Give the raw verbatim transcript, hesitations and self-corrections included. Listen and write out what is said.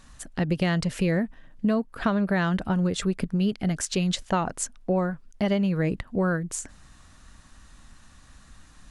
I began to fear, no common ground on which we could meet and exchange thoughts, or, at any rate, words.